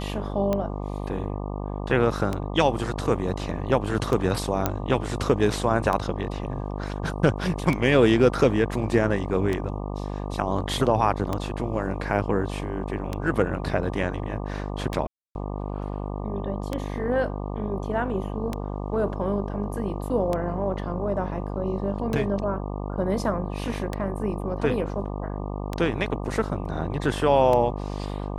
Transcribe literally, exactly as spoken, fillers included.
吃齁了。对，这个很，要不就是特别甜，要不就是特别酸，要不是特别酸加特别甜，就没有一个特别中间的一个味道。想吃的话，只能去中国人开或者去这种日本人开的店里面去找。嗯，对，其实，嗯，提拉米苏，我有朋友他们自己做过，然后我尝过味道还可以，所以后面的话可能想试试看自己做，他们也说不难。对，那个不是很难，你只需要